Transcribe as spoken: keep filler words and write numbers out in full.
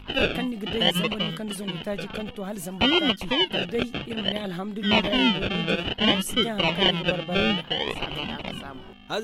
kan ni gidai zamban kan zan mutaji kan to hal zamban taji dai irin ne alhamdulillah da siya kan barbara